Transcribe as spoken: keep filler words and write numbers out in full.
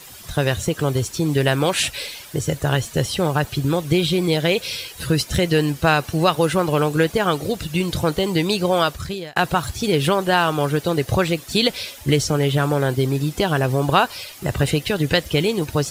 traversée clandestine de la Manche. Mais cette arrestation a rapidement dégénéré. Frustré de ne pas pouvoir rejoindre l'Angleterre, un groupe d'une trentaine de migrants a pris à partie les gendarmes en jetant des projectiles, blessant légèrement l'un des militaires à l'avant-bras. La préfecture du Pas-de-Calais nous